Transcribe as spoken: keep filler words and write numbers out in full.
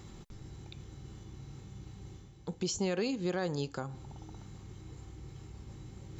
песняры вероника